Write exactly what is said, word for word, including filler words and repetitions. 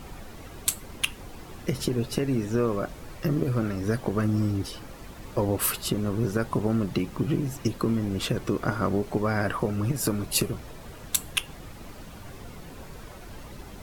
Ekiro ky'eizooba embeho neeza kuba nyingi, obufuki nibuza kuba omu degrees ikumi n'ishatu ahabw'okuba hariho omwezi omu kiro.